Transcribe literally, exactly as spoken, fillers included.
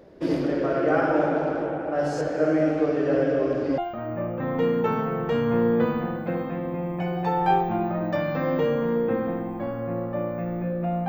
Ci prepariamo al sacramento della rivoluzione.